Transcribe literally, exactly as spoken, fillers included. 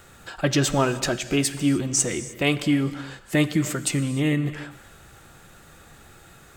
I just wanted to touch base with you and say thank you. Thank you for tuning in.